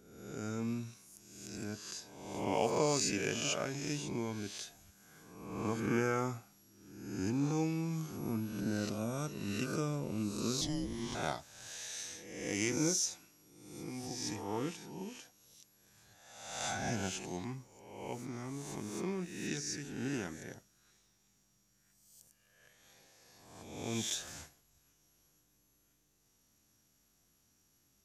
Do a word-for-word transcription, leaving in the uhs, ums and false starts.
Ähm, jetzt auch identisch eigentlich, nur mit noch mehr Windung und mehr Draht und dicker und größer. Ja. Ergebnis fünfzig Volt. Eine Stromaufnahme von fünfundvierzig Milliampere. Und